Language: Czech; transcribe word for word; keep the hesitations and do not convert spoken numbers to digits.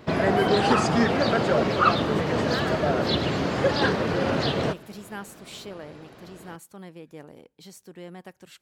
Někteří z nás tušili, někteří z nás to nevěděli, že studujeme tak trošku